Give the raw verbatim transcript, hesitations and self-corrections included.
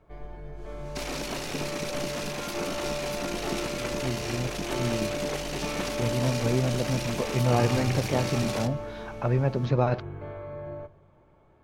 लेकिन अब भाई मतलब मैं तुमको इन्वायरमेंट का क्या सुनता हूँ, अभी मैं तुमसे बात